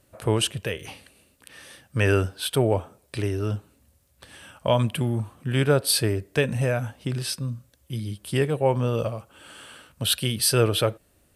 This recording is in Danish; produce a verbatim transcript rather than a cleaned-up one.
påskedag med stor glæde. Og om du lytter til den her hilsen i kirkerummet, og måske sidder du så